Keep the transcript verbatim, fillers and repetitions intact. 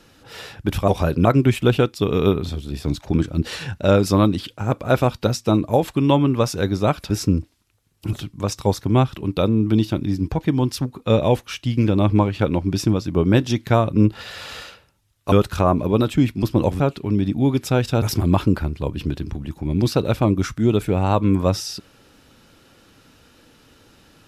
mit Frau halt Nacken durchlöchert, so, äh, das hört sich sonst komisch an, äh, sondern ich habe einfach das dann aufgenommen, was er gesagt hat, wissen und was draus gemacht und dann bin ich dann in diesen Pokémon-Zug äh, aufgestiegen, danach mache ich halt noch ein bisschen was über Magic-Karten, Nerdkram, aber natürlich muss man auch hat und mir die Uhr gezeigt hat, was man machen kann, glaube ich, mit dem Publikum. Man muss halt einfach ein Gespür dafür haben, was